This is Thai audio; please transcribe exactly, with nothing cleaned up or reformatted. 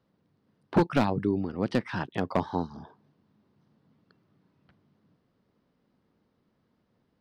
พวกเราดูเหมือนว่าจะขาดแอลกอฮอล์